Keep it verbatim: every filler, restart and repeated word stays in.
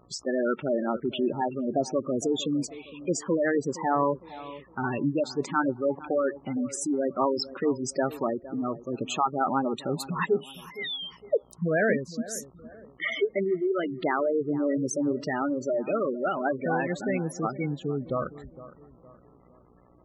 that are playing R P G. It has one of the best localizations. It's hilarious as hell. Uh, you get to the town of Rogueport and you see like all this crazy stuff, like you know, like a chalk outline of a toast body. Hilarious. And you do like galleys when you're in the center of the town. It's like, oh well, I've got. So you're saying this game's really dark.